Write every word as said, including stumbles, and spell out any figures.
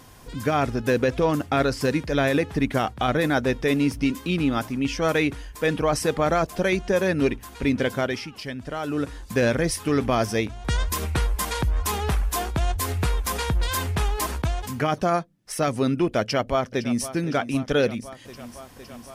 Gard de beton a răsărit la Electrica, arena de tenis din inima Timișoarei, pentru a separa trei terenuri, printre care și centralul, de restul bazei. Gata, s-a vândut acea parte din stânga intrării.